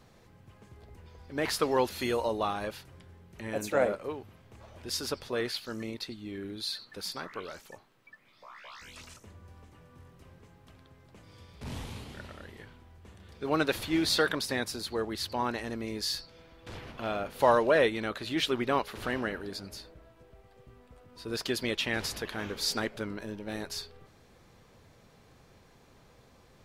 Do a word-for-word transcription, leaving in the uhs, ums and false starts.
It makes the world feel alive. And, That's right. Uh, oh, this is a place for me to use the sniper rifle. Where are you? One of the few circumstances where we spawn enemies uh, far away, you know, because usually we don't for frame rate reasons. So this gives me a chance to kind of snipe them in advance.